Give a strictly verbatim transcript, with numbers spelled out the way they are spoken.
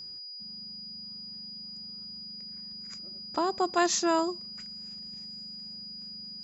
папа пошел